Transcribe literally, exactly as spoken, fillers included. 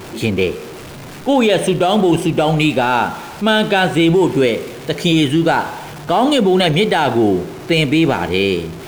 ရှင်တဲ့ကိုယ့်ရဲ့ဆူတောင်းဖို့ဆူတောင်းနည်းကမှန်ကန်စေဖို့အတွက်သခင်ယေရှုကကောင်းကင်ဘုံနဲ့မေတ္တာကိုသင်ပေးပါတယ်